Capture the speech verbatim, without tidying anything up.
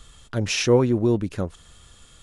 I'm sure you will become.